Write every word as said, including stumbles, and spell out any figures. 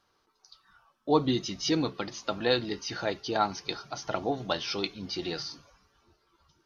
Обе эти темы представляют для Тихоокеанских островов большой интерес.